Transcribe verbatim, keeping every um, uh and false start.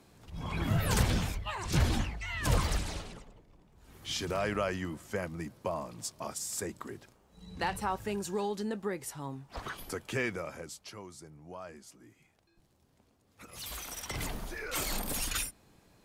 Shirai-Ryu family bonds are sacred. That's how things rolled in the Briggs home. Takeda has chosen wisely.